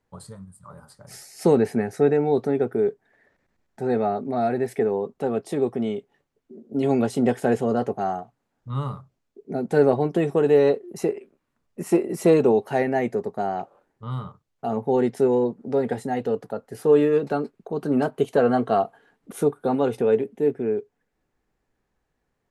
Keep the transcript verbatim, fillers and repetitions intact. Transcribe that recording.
もしれんですよね、確かに。そうですね。それでもうとにかく、例えば、まああれですけど、例えば中国に日本が侵略されそうだとか、うん。な例えば本当にこれでせせ制度を変えないととか、うん。あの法律をどうにかしないととかって、そういうだんことになってきたら、なんか、すごく頑張る人がいる、出てくる